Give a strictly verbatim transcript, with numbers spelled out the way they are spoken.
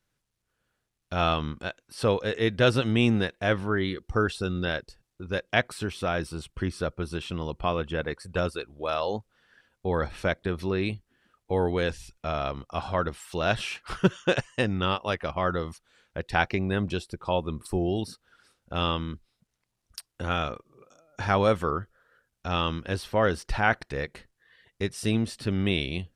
Um, so it doesn't mean that every person that that exercises presuppositional apologetics does it well or effectively or with um, a heart of flesh and not like a heart of attacking them just to call them fools. Um, uh, however, um, as far as tactic, it seems to me